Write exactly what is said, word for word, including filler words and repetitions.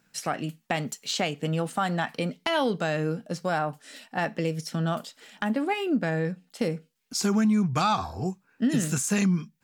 slightly bent shape. And you'll find that in elbow as well, uh, believe it or not, and a rainbow too. So when you bow, mm. it's the same